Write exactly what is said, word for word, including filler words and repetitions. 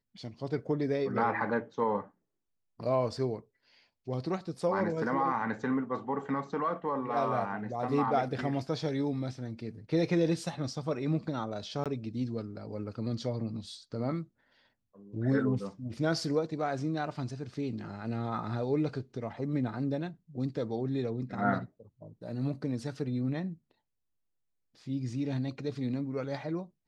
عشان خاطر كل ده يبقى كلها ايه. الحاجات صور. اه صور. وهتروح تتصور وهتلاقي. وهنستلمها هنستلم الباسبور في نفس الوقت ولا لا لا لا، هنستنى بعدين عليه بعد كتير؟ خمستاشر يوم مثلا كده كده كده لسه احنا السفر ايه ممكن على الشهر الجديد ولا ولا كمان شهر ونص تمام. طب و- حلو ده. وف- وفي نفس الوقت بقى عايزين نعرف هنسافر فين. انا هقول لك اقتراحين من عندنا وانت بقول لي لو انت عندك تمام. اقتراحات. انا ممكن نسافر اليونان. في جزيرة هناك كده في اليونان بيقولوا عليها حلوة.